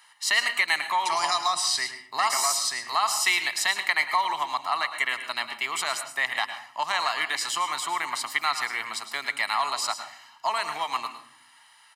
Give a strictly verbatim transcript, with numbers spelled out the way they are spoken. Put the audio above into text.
Senkenen kouluhommat... Se on ihan Lassi, Lass, eikä Lassin. Lassin Senkenen kouluhommat allekirjoittaneen piti useasti tehdä ohella yhdessä Suomen suurimmassa finanssiryhmässä työntekijänä ollessa. Olen huomannut